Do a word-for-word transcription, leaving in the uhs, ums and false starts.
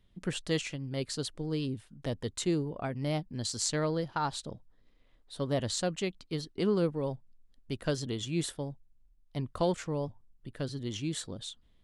Superstition makes us believe that the two are not necessarily hostile, so that a subject is illiberal because it is useful, and cultural because it is useless.